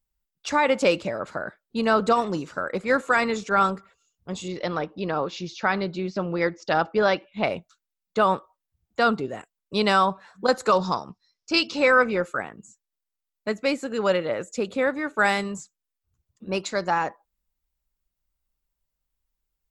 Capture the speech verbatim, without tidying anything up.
try to take care of her. You know, don't leave her. If your friend is drunk and she's, and like, you know, she's trying to do some weird stuff, be like, hey, don't, don't do that. You know, let's go home. Take care of your friends. That's basically what it is. Take care of your friends. Make sure that